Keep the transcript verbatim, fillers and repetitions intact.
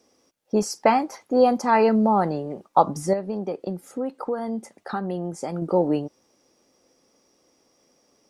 He spent the entire morning observing the infrequent comings and goings.